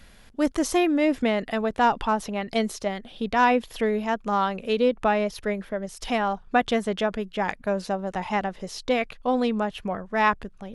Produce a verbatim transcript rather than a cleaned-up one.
With the same movement and without pausing an instant, he dived through headlong, aided by a spring from his tail, much as a jumping jack goes over the head of his stick, only much more rapidly.